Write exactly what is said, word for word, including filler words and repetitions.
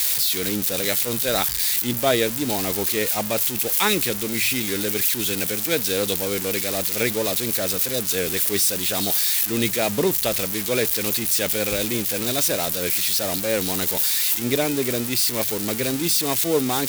Inter che affronterà il Bayern di Monaco, che ha battuto anche a domicilio il Leverkusen per due a zero dopo averlo regalato, regolato in casa tre a zero, ed è questa diciamo l'unica brutta tra virgolette notizia per l'Inter nella serata, perché ci sarà un Bayern Monaco in grande grandissima forma grandissima forma anche